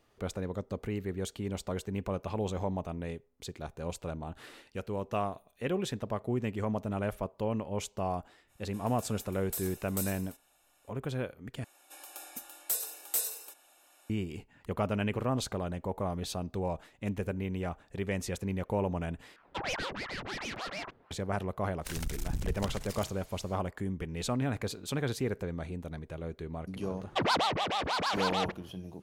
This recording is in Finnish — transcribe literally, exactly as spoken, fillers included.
Päästään niin voi katsoa preview, jos kiinnostaa oikeasti niin paljon, että haluaa se hommata, niin sitten lähtee ostelemaan. Ja tuota, edullisin tapa kuitenkin hommata nämä leffat on ostaa, esim. Amazonista löytyy tämmöinen, oliko se, mikä? Joka on tämmöinen niin kuin ranskalainen kokoelma, missä on tuo Enter the Ninja, Revenge ja Ninja kolmonen. Se on vähän kahdella kympillä. Eli te maksatte jokaista leffasta vähän kympin, niin se on ihan ehkä se, on ehkä se siirrettävimmän hintainen, mitä löytyy markkinoilta. Joo, Joo kyllä se niinku